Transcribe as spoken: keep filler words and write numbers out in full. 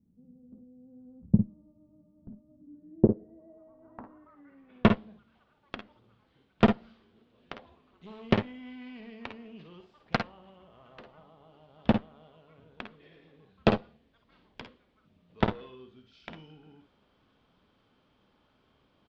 Does it show